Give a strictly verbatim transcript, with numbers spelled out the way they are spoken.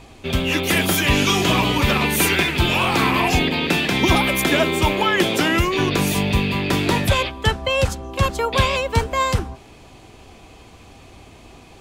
You can't sing luau without saying wow. Let's get some wave dudes. Let's hit the beach, catch a wave, and then